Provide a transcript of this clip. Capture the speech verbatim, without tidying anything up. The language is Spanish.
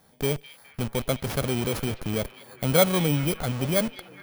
que lo importante es ser riguroso y estudiar. Andrés Adrián